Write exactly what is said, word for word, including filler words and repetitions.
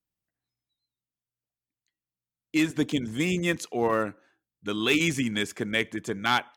Is the convenience or the laziness connected to not